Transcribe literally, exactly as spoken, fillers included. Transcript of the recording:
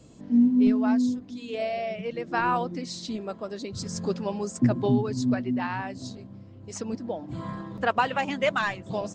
Hum. Eu acho que é elevar a autoestima quando a gente escuta uma música boa, de qualidade. Isso é muito bom. O trabalho vai render mais. Com